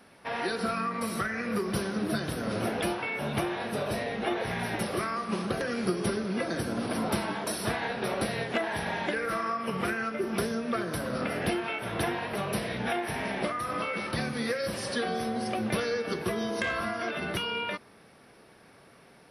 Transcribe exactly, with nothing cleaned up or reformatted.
Yes, I'm a mandolin man. Well, I'm a mandolin man. Yeah, I'm a mandolin man. Oh, give me extras and play the blues line.